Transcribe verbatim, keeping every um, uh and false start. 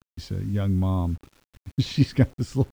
She's a young mom. She's got this little